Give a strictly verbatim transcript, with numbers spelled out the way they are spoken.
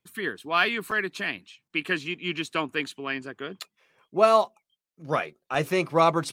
fears? Why are you afraid of change? Because you, you just don't think Spillane's that good? Well, right. I think Robert